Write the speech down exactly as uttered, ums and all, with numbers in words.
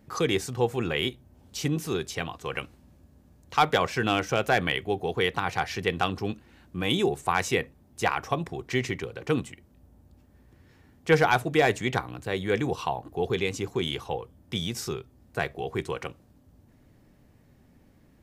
克里斯托弗·雷亲自前往作证。他表示呢，说在美国国会大厦事件当中没有发现假川普支持者的证据。这是 F B I 局长在一月六号国会联席会议后第一次在国会作证。